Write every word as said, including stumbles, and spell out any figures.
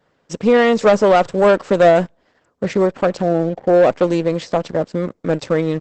His appearance, Russell left work for the where she worked part-time. Cool. After leaving, she stopped to grab some Mediterranean